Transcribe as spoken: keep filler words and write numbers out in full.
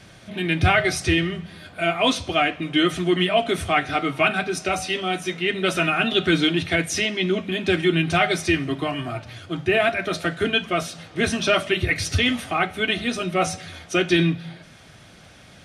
in den Tagesthemen äh, ausbreiten dürfen, wo ich mich auch gefragt habe, wann hat es das jemals gegeben, dass eine andere Persönlichkeit zehn Minuten Interview in den Tagesthemen bekommen hat. Und der hat etwas verkündet, was wissenschaftlich extrem fragwürdig ist und was seit den